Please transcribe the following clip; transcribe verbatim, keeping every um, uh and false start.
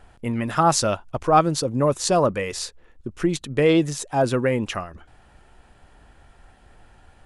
In Minhasa, a province of North Celebes, the priest bathes as a rain charm.